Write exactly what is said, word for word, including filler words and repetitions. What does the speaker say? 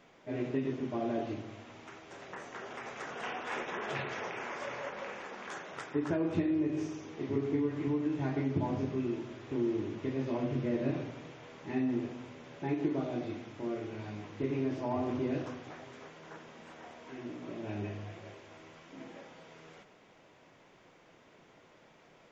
connected to Balaji. Without him, it's, it, would, it, would, it wouldn't have been possible to get us all together. And thank you, Balaji, for uh, getting us all here. And, uh,